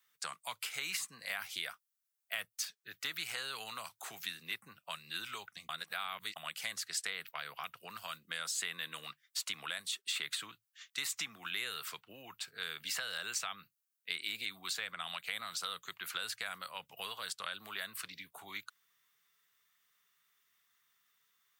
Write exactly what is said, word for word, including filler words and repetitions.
Og casen er her, at det vi havde under covid nitten og nedlukningen, der den amerikanske stat var jo ret rundhånd med at sende nogle stimulans-checks ud. Det stimulerede forbruget. Vi sad alle sammen, ikke i U S A, men amerikanerne sad og købte fladskærme og brødrester og alt muligt andet, fordi de kunne ikke